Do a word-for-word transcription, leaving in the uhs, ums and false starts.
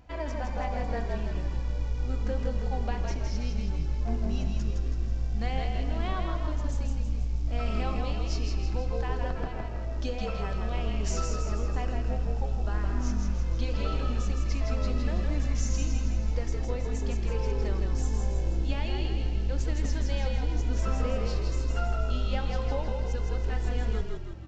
Nas batalhas da vida, lutando um combate digno, bonito, né? E não é uma coisa assim, é realmente voltada para guerra, não é isso. É lutar um bom combate, guerreiro no sentido de não desistir das coisas que acreditamos. E aí, eu selecionei alguns dos trechos e aos poucos eu vou trazendo